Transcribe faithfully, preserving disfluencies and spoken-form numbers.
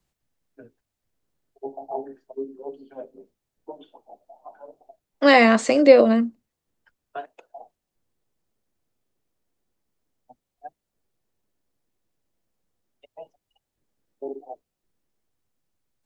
É, acendeu, né?